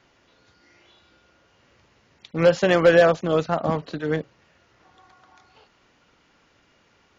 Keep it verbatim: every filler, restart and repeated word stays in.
Unless anybody else knows how, how to do it.